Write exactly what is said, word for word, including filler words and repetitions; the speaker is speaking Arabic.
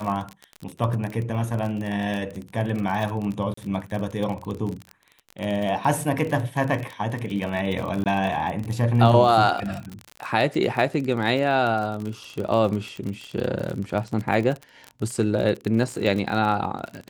مفتقد انك انت مثلا آه، تتكلم معاهم، تقعد في المكتبة تقرا كتب. آه، حاسس انك انت فاتك حياتك الجامعية، ولا انت شايف ان انت مبسوط هو كده؟ حياتي حياتي الجامعية مش اه مش مش آه، مش احسن حاجة. بس ال- الناس يعني انا